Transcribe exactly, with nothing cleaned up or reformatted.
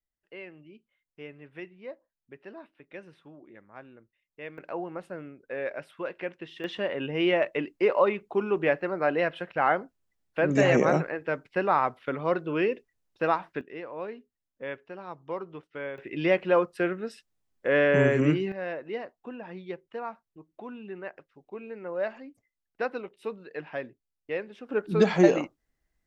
اي ام دي هي نفيديا بتلعب في كذا سوق يا معلم. هي من اول مثلا آه، اسواق كارت الشاشه اللي هي الاي اي كله بيعتمد عليها بشكل عام. فانت دي يا معلم حقيقة. انت بتلعب في الهاردوير، بتلعب في الاي اي، بتلعب برضو في في- ليها كلاود سيرفيس، مهم. ليها ليها كل، هي بتلعب في كل نا- في كل النواحي بتاعت الاقتصاد الحالي. يعني انت شوف الاقتصاد دي الحالي، حقيقة.